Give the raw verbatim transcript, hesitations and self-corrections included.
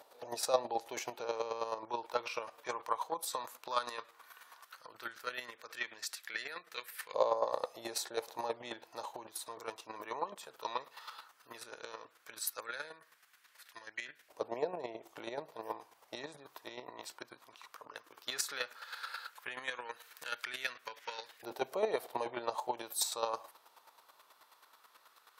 Nissan был точно был также первопроходцем в плане удовлетворения потребностей клиентов. Если автомобиль находится на гарантийном ремонте, то мы предоставляем автомобиль подменный, и клиент на нем ездит и не испытывает никаких проблем. Если, к примеру, клиент попал в ДТП и автомобиль находится